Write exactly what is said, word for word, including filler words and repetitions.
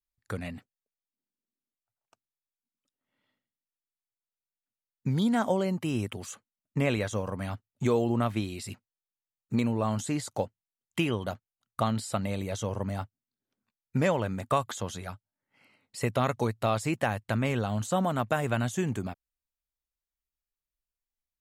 Ykkönen. Minä olen Tiitus, neljä sormea, jouluna viisi. Minulla on sisko, Tilda, kanssa neljä sormea. Me olemme kaksosia. Se tarkoittaa sitä, että meillä on samana päivänä syntymä.